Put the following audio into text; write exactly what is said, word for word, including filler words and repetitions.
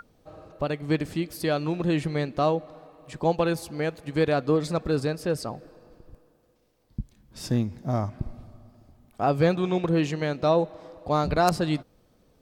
para que verifique se há número regimental de comparecimento de vereadores na presente sessão. Sim, há. Havendo o número regimental, com a graça de